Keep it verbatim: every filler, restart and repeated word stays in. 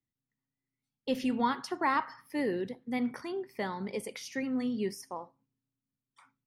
If you want to wrap food, then cling film is extremely useful.